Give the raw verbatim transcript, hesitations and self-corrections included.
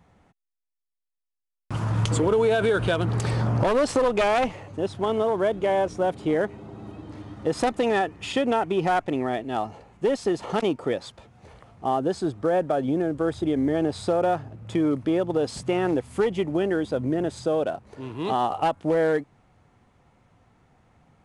So what do we have here, Kevin? Well, this little guy, this one little red guy that's left here, is something that should not be happening right now. This is Honeycrisp. Uh, this is bred by the University of Minnesota to be able to stand the frigid winters of Minnesota, mm-hmm. uh, up where